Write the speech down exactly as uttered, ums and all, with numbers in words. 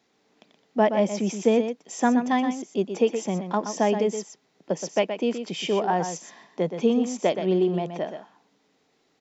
but as we said, sometimes it takes an outsider's perspective to show us the things that really matter.